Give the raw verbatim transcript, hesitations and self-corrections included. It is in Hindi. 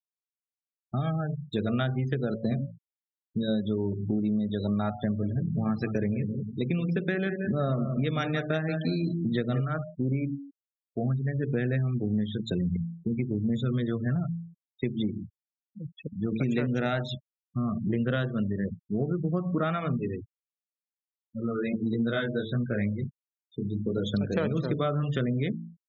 हाँ हाँ, जगन्नाथ जी से करते हैं। अ, जो पुरी में जगन्नाथ टेम्पल है वहां से करेंगे। लेकिन उससे पहले अ, ये मान्यता है कि जगन्नाथ पुरी पहुंचने से पहले हम भुवनेश्वर चलेंगे, क्योंकि भुवनेश्वर में जो है ना शिव जी, अच्छा जो कि अच्छा अच्छा। लिंगराज, हाँ लिंगराज मंदिर है, वो भी बहुत पुराना मंदिर है। मतलब लिंग- लिंगराज दर्शन करेंगे, शिव जी को दर्शन अच्छा करेंगे, अच्छा। उसके बाद हम चलेंगे